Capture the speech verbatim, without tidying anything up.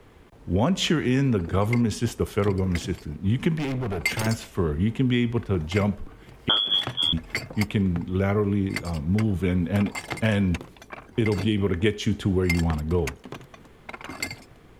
Once you're in the government system, the federal government system, you can be able to transfer. You can be able to jump. You can laterally uh, move, and and and it'll be able to get you to where you want to go.